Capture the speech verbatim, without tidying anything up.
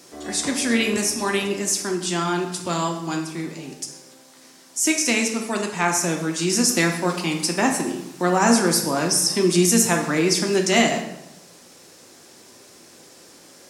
Our scripture reading this morning is from John twelve, one through eight. Six days before the Passover, Jesus therefore came to Bethany, where Lazarus was, whom Jesus had raised from the dead.